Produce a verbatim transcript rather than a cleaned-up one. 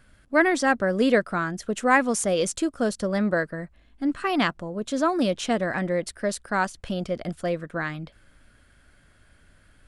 Runners-up are Liederkranz, which rivals say is too close to Limburger, and Pineapple, which is only a cheddar under its crisscrossed, painted, and flavored rind.